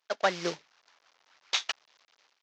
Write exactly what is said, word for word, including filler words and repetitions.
ƙwallo.